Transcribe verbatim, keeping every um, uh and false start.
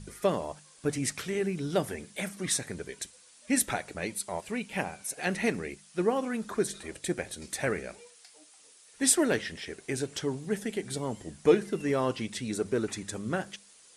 far, but he's clearly loving every second of it. His packmates are three cats and Henry, the rather inquisitive Tibetan Terrier. This relationship is a terrific example both of the R G T's ability to match